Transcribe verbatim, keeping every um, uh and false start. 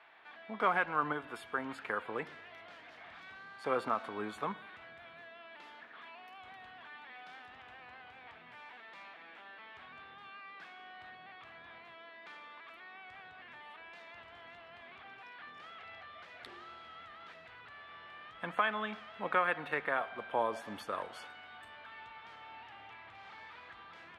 We'll go ahead and remove the springs carefully so as not to lose them. And finally, we'll go ahead and take out the paws themselves.